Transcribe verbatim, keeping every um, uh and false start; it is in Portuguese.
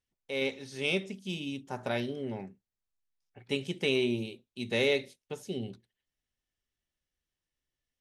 É, gente que tá traindo tem que ter ideia que, tipo assim,